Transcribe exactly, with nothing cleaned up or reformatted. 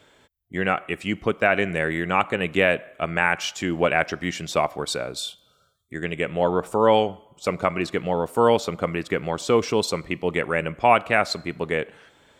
You're not, if you put that in there, you're not going to get a match to what attribution software says. You're going to get more referral. Some companies get more referral. Some companies get more social. Some people get random podcasts. Some people get